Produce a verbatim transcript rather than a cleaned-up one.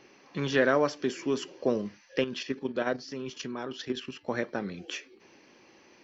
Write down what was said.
Em geral, as pessoas com têm dificuldades em estimar os riscos corretamente.